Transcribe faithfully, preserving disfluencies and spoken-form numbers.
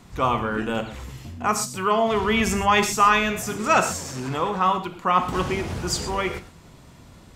discovered. Uh, that's the only reason why science exists, to know how to properly destroy